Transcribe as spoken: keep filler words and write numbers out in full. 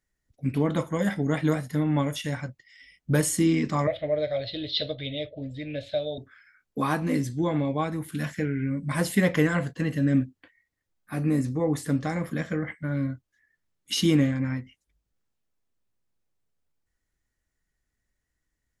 كنت برضك رايح ورايح لوحدي تمام، ما اعرفش اي حد. بس اتعرفنا برضك على شله شباب هناك ونزلنا سوا، وقعدنا اسبوع مع بعض، وفي الاخر ما حدش فينا كان يعرف التاني تماما. قعدنا اسبوع واستمتعنا، وفي الاخر رحنا مشينا يعني عادي.